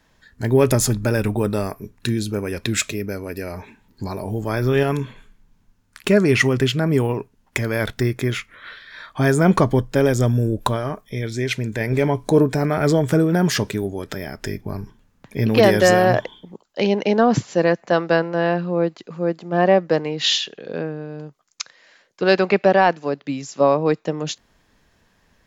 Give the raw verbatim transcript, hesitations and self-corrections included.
Meg volt az, hogy belerugod a tűzbe, vagy a tüskébe, vagy a valahova, ez olyan kevés volt, és nem jól keverték, és ha ez nem kapott el, ez a móka érzés, mint engem, akkor utána azon felül nem sok jó volt a játékban. Én igen, úgy érzem. De én, én azt szerettem benne, hogy, hogy már ebben is ö, tulajdonképpen rád volt bízva, hogy te most